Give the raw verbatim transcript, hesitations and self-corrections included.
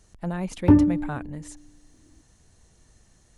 and I straight to my partners.